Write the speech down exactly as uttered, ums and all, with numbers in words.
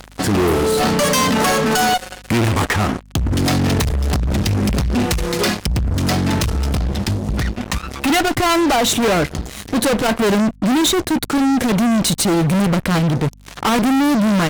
to lose. You never come. Günebakan başlıyor. Bu toprakların güneşe tutkun kadın çiçeği Günebakan gibi. Aydınlığı bulmak,